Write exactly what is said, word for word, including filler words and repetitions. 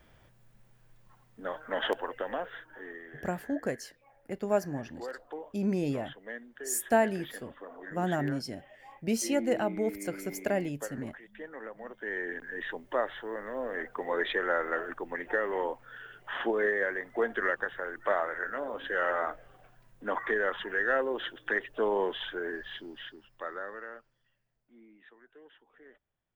профукать эту возможность, имея столицу в анамнезе, беседы об овцах с австралийцами. Fue al encuentro en la casa del padre, ¿no? O sea, nos queda su legado, sus textos, eh, sus, sus palabras y sobre todo su gesto.